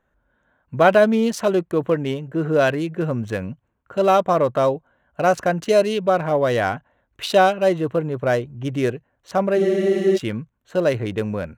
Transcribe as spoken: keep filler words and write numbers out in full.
बादामी चालुक्यफोरनि गोहोआरि गोहोमजों खोला भारतआव राजखान्थियारि बारहावाया फिसा रायजोफोरनिफ्राय गिदिर साम्राज्योफोरसिम सोलायहैदोंमोन।